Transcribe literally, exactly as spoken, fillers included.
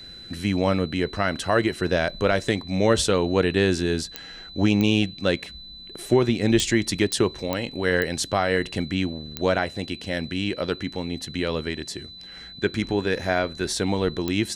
V one would be a prime target for that. But I think more so what it is is we need, like, for the industry to get to a point where Inspired can be what I think it can be, other people need to be elevated to. The people that have the similar beliefs